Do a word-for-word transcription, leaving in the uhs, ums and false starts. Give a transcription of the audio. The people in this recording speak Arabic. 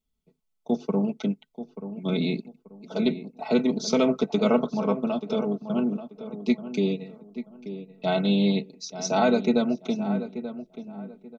كفر، وممكن ما ي- يخليك الحاجات دي، الصلاة ممكن تجربك من ربنا أكتر، وكمان تديك يعني سعادة كده، ممكن